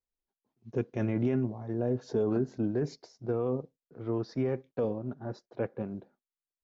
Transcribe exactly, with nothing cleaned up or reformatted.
The Canadian Wildlife Service lists the roseate tern as threatened.